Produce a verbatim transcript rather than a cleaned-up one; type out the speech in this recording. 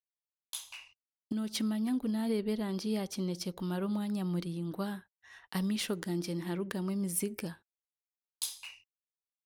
Nookimanya ngu naareeba erangi ya kinekye kumara omwanya muraingwa amaisho gangye niharugamu emiziga?